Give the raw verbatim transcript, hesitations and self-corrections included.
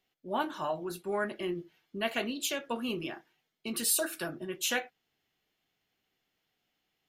Wanhal was born in Nechanice, Bohemia, into serfdom in a Czech